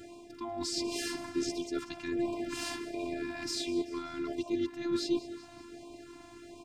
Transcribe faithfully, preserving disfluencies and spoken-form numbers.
Aussi des équipes africaines et euh, sur euh, leur vitalité aussi.